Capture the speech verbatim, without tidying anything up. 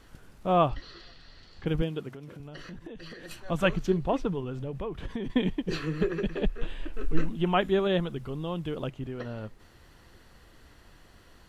Oh, could have aimed at the gun, couldn't I? I was like, it's impossible, there's no boat. You might be able to aim at the gun though and do it like you do in a